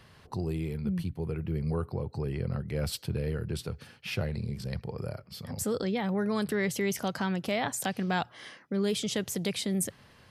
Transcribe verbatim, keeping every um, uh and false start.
locally and the people that are doing work locally, and our guests today are just a shining example of that. So absolutely. Yeah. We're going through a series called Common Chaos, talking about relationships, addictions,